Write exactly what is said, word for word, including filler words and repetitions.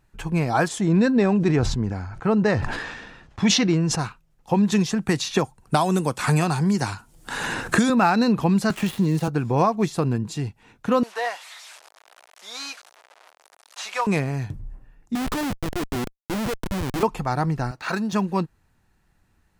통해 알 수 있는 내용들이었습니다. 그런데 부실 인사, 검증 실패 지적 나오는 거 당연합니다. 그 많은 검사 출신 인사들 뭐 하고 있었는지. 그런데 이 지경에 이걸 이렇게 말합니다. 다른 정권